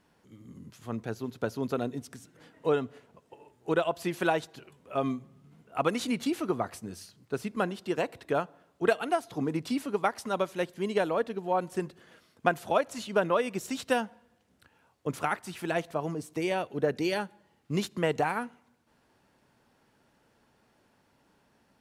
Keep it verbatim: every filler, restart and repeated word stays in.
von Person zu Person, sondern insgesamt, oder, oder ob sie vielleicht ähm, aber nicht in die Tiefe gewachsen ist. Das sieht man nicht direkt, gell? Oder andersrum, in die Tiefe gewachsen, aber vielleicht weniger Leute geworden sind. Man freut sich über neue Gesichter und fragt sich vielleicht, warum ist der oder der nicht mehr da?